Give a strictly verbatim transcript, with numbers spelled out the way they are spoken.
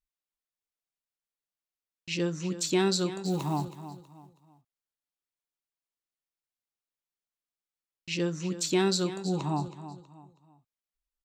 Je vous tiens au courant. Je vous tiens au courant.